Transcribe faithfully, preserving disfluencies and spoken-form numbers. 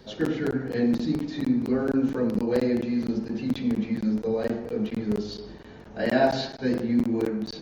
Scripture and seek to learn from the way of Jesus, the teaching of Jesus, the life of Jesus, I ask that you would